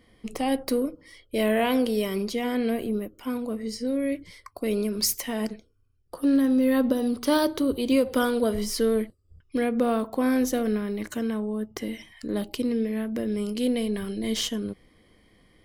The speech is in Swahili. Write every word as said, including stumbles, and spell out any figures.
Tatu ya rangi ya njano imepangwa vizuri kwenye mstari. Kuna miraba mitatu iliyopangwa vizuri. Mraba wa kwanza unaonekana wote, lakini miraba mingine inaonesha nusu.